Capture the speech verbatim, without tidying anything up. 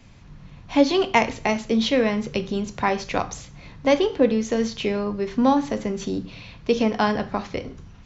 hedging acts as insurance against price drops letting producers drill with more certainty they can earn a profit